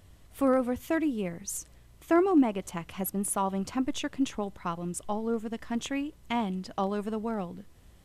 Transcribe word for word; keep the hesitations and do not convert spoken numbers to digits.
For over thirty years, Thermo Megatech has been solving temperature control problems all over the country and all over the world.